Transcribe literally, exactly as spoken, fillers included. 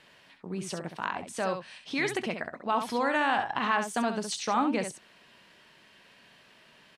recertified. So here's the kicker. While Florida has some of the strongest